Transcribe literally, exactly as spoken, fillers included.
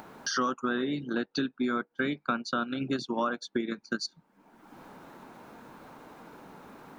wrote very little poetry concerning his war experiences.